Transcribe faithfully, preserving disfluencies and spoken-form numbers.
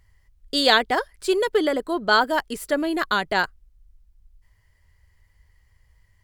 ఈ ఆట చిన్న పిల్లలకు బాగా ఇష్టమైన ఆట.